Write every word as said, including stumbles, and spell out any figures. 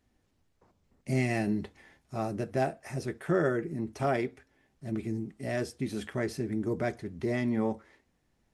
and uh, that that has occurred in type. And we can, as Jesus Christ said, we can go back to Daniel